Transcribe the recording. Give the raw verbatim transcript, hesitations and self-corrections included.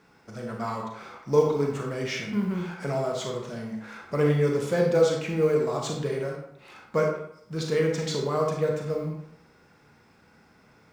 thing about local information mm-hmm. and all that sort of thing. But I mean, you know, the Fed does accumulate lots of data, but this data takes a while to get to them.